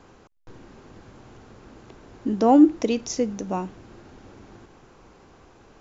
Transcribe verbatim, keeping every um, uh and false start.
дом тридцать два